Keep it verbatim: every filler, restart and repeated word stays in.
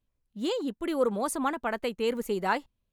ஏன் இப்படி ஒரு மோசமான படத்தை தேர்வு செய்தாய்